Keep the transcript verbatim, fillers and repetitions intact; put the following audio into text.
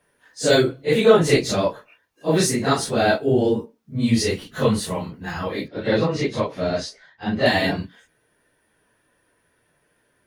So if you go on TikTok, obviously that's where all music comes from now. It goes on TikTok first, and then